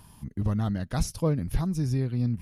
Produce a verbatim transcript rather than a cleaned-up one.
übernahm er Gastrollen in Fernsehserien